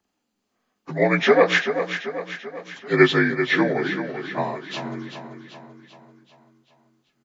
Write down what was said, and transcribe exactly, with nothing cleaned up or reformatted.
Morning Church. It is a joy uh, to